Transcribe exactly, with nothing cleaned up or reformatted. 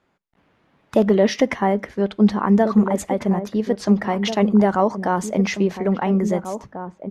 Der gelöschte Kalk wird unter anderem als Alternative zum Kalkstein in der Rauchgasentschwefelung eingesetzt.